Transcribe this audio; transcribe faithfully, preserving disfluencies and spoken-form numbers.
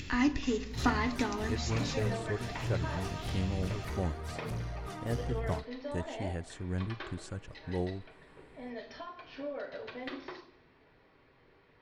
I paid five dollars. It was then put to Cuddy when it came over Florence, at the thought that she had surrendered to such a low. And the top drawer opens.